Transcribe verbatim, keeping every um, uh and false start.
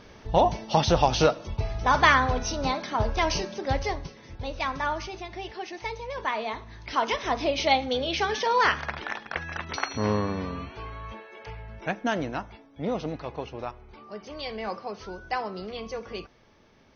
哦，好事好事。老板，我去年考了教师资格证，没想到税前可以扣除三千六百元，考证考退税，名利双收啊。嗯。哎，那你呢？你有什么可扣除的？我今年没有扣除，但我明年就可以。